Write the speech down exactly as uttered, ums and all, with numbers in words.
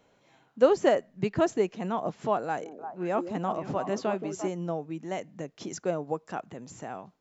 Those that because they cannot afford, like we all cannot afford, that's why we say no, we let the kids go and work out themselves.